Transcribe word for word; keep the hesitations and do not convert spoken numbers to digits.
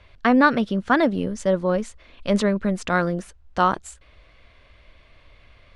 "I'm not making fun of you," said a voice, answering Prince Darling's thoughts.